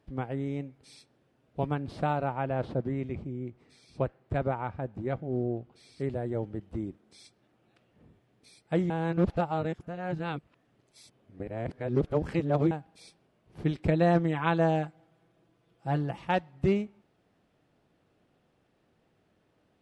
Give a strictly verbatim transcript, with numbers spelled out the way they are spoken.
أجمعين ومن سار على سبيله واتبع هديه إلى يوم الدين. أي نتعرف تلازم في الكلام على الحد